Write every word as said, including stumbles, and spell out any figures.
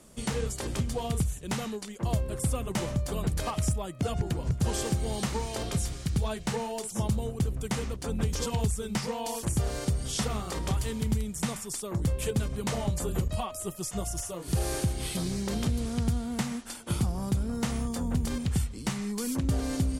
He is till he was, in memory of, et cetera. Gun cocks like Deborah, push up on broads like bras. My motive to get up in they jaws and draws. Shine by any means necessary. Kidnap your moms or your pops if it's necessary. Here we are, all alone, you and me.